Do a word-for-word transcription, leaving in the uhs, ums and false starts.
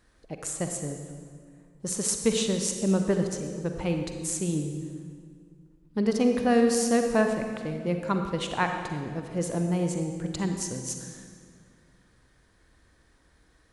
excessive, the suspicious immobility of a painted scene, and it enclosed so perfectly the accomplished acting of his amazing pretences